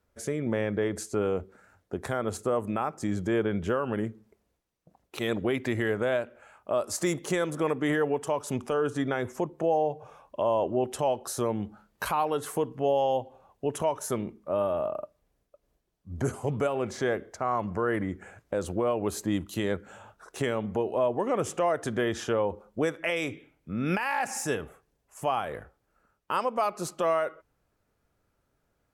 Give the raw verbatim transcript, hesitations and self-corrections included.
Vaccine mandates to the kind of stuff Nazis did in Germany. Can't wait to hear that. Uh, Steve Kim's going to be here. We'll talk some Thursday night football. Uh, we'll talk some college football. We'll talk some uh, Bill Belichick, Tom Brady as well with Steve Kim. Kim. But uh, we're going to start today's show with a massive fire. I'm about to start